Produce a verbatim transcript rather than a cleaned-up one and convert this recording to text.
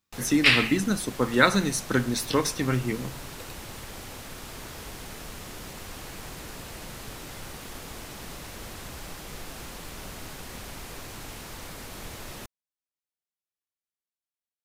Авіаційного бізнесу пов'язані з Придністровським регіоном.